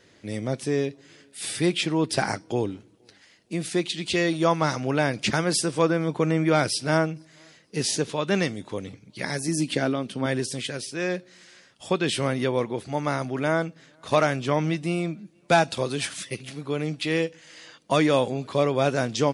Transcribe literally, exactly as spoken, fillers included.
نعمت فکر و تعقل. این فکری که یا معمولاً کم استفاده میکنیم یا اصلاً استفاده نمی کنیم. یه عزیزی که الان تو مجلس نشسته خودش من یه بار گفت ما معمولاً کار انجام میدیم بعد تازه شو فکر میکنیم که آیا اون کار رو باید انجام